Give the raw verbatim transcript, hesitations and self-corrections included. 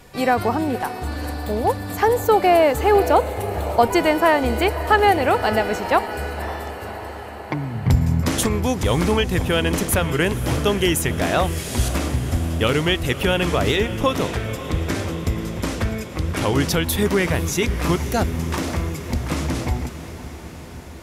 이라고 합니다. 오? 산속의 새우젓? 어찌된 사연인지 화면으로 만나보시죠. 충북 영동을 대표하는 특산물은 어떤 게 있을까요? 여름을 대표하는 과일 포도, 겨울철 최고의 간식 곶감,